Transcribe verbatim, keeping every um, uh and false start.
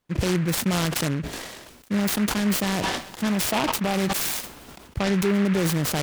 paid this much, and, you know, sometimes that kind of sucks, but it's part of doing the business, I